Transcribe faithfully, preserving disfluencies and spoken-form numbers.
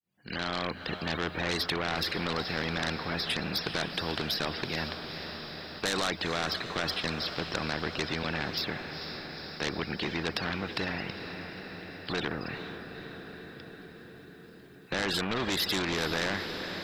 No, it never pays to ask a military man questions, the vet told himself again. They like to ask questions, but they'll never give you an answer. They wouldn't give you the time of day. Literally. There's a movie studio there.